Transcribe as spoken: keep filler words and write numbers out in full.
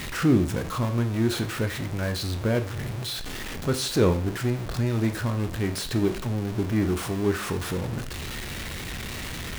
True that common usage recognizes bad dreams, but still the dream plainly connotates to it only the beautiful wish fulfillment.